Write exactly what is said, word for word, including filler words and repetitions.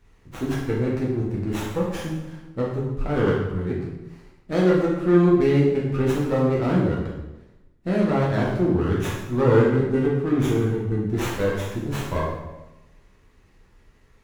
which connected with the destruction of the pirate brig, and of the crew being imprisoned on the island, and I afterwards learned that a cruiser had been dispatched to the spot.